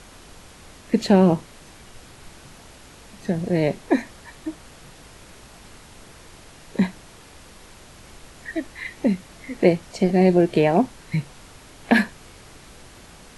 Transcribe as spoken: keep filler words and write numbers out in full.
그쵸. 그쵸. 네. 네. 네. 제가 해 볼게요. 네.